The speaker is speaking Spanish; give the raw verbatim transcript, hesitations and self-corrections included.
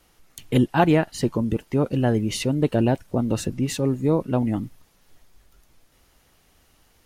El área se convirtió en la división de Kalat cuando se disolvió la Unión.